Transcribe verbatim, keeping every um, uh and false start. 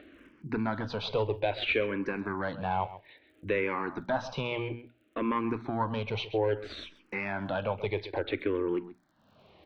the Nuggets are still the best show in Denver right now. They are the best team among the four major sports, and I don't think it's particularly